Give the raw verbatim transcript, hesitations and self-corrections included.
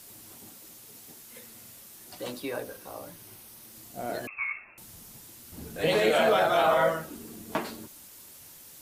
Thank you, iPower. Alright. Thank you, iPower.